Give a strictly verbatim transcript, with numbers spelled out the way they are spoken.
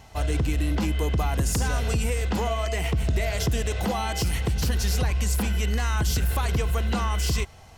They getting deeper by the time we hit broad and dash through the quadrant. Trenches like it's Vietnam shit, fire alarm shit.